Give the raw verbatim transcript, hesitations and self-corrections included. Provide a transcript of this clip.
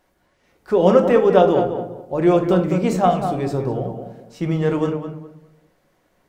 그 어느 때보다도 어려웠던 위기상황 속에서도 시민 여러분,